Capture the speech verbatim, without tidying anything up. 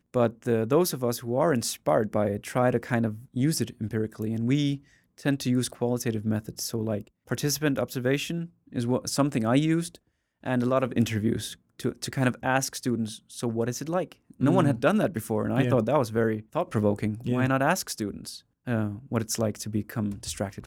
But uh, those of us who are inspired by it try to kind of use it empirically. And we tend to use qualitative methods. So like participant observation is what, something I used, and a lot of interviews to, to kind of ask students, so what is it like? No mm. one had done that before. And I yeah. thought that was very thought-provoking. Yeah. Why not ask students uh, what it's like to become distracted?